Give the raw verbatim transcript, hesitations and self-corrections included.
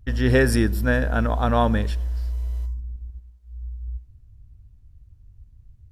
de resíduos, né, anualmente.